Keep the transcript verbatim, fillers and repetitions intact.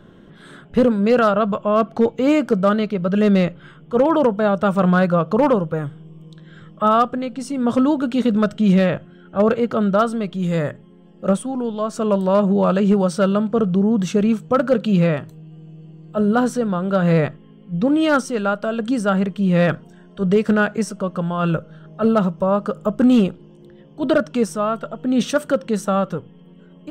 फिर मेरा रब आपको एक दाने के बदले में करोड़ों रुपए अता फरमाएगा, करोड़ों रुपए। आपने किसी मखलूक की खिदमत की है और एक अंदाज में की है, रसूलुल्लाह सल्लल्लाहु अलैहि वसल्लम पर दुरूद शरीफ पढ़कर की है, अल्लाह से मांगा है, दुनिया से लाताल्लुकी जाहिर की है, तो देखना इसका कमाल अल्लाह पाक अपनी कुदरत के साथ, अपनी शफ़क़त के साथ